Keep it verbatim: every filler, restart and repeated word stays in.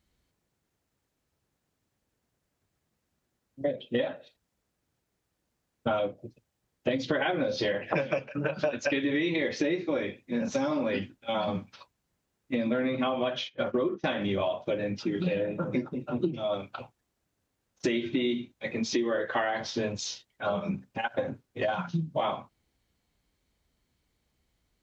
Right. Yeah. Uh, thanks for having us here. It's good to be here safely and soundly, um, and learning how much road time you all put into your day. Um, safety, I can see where car accidents um, happen. Yeah. Wow.